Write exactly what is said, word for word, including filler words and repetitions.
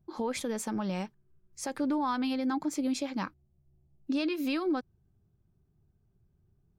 o rosto dessa mulher, só que o do homem ele não conseguiu enxergar. E ele viu uma